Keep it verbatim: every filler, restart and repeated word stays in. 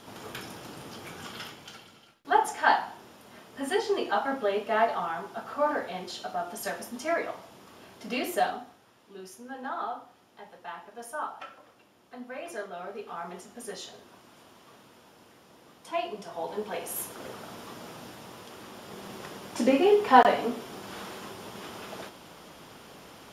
Let's cut. Position the upper blade guide arm a quarter inch above the surface material. To do so, loosen the knob at the back of the saw and raise or lower the arm into position. Tighten to hold in place. To begin cutting,